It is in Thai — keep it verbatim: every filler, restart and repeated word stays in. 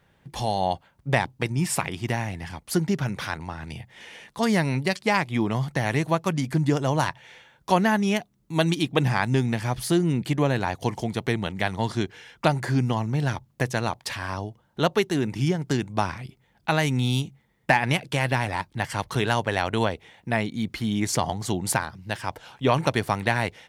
พอแบบเป็นนิสัยที่ได้นะครับซึ่งที่ผ่านๆมาเนี่ยก็ยังยากๆอยู่เนาะแต่เรียกว่าก็ดีขึ้นเยอะแล้วล่ะก่อนหน้านี้มันมีอีกปัญหาหนึ่งนะครับซึ่งคิดว่าหลายๆคนคงจะเป็นเหมือนกันก็คือกลางคืนนอนไม่หลับแต่จะหลับเช้าแล้วไปตื่นเที่ยงตื่นบ่ายอะไรอย่างนี้แต่อันเนี้ยแก้ได้แล้วนะครับเคยเล่าไปแล้วด้วยใน อี พี สองศูนย์สามนะครับย้อนกลับไปฟังได้